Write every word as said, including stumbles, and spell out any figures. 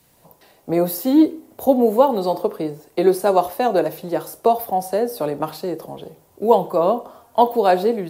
Mais aussi promouvoir nos entreprises et le savoir-faire de la filière sport française sur les marchés étrangers. Ou encore, encourager